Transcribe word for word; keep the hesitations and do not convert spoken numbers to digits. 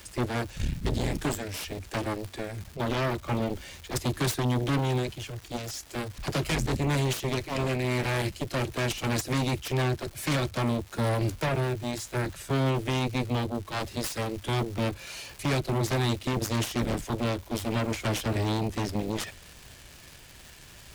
egy ilyen közönségteremtő nagy alkalom, és ezt így köszönjük Dominek is, aki ezt hát a kezdeti nehézségek ellenére kitartással ezt végigcsináltak. Fiatalok paradízták föl végig magukat, hiszen több fiatalok zenei képzésével foglalkozó Marosvásárhelyi intézmény is